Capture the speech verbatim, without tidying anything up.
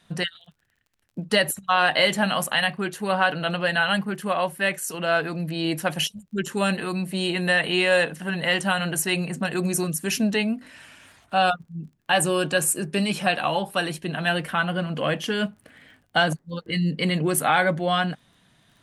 der, der zwar Eltern aus einer Kultur hat und dann aber in einer anderen Kultur aufwächst oder irgendwie zwei verschiedene Kulturen irgendwie in der Ehe von den Eltern und deswegen ist man irgendwie so ein Zwischending. Ähm, also das bin ich halt auch, weil ich bin Amerikanerin und Deutsche, also in, in den U S A geboren.